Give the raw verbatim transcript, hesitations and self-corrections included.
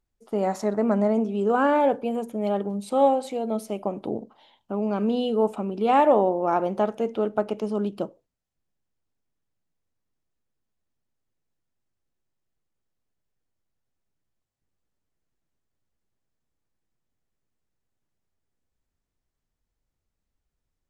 este, hacer de manera individual o piensas tener algún socio, no sé, con tu algún amigo, familiar o aventarte tú el paquete solito?